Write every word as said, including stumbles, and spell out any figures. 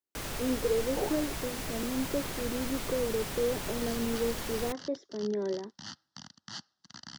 Introdujo el pensamiento jurídico europeo en la Universidad Española.